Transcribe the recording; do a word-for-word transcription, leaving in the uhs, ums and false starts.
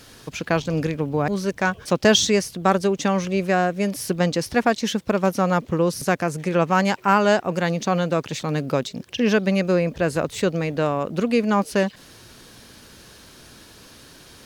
Bo przy każdym grillu była muzyka, co też jest bardzo uciążliwe, więc będzie strefa ciszy wprowadzona plus zakaz grillowania, ale ograniczony do określonych godzin. Czyli żeby nie były imprezy od siódmej do drugiej w nocy.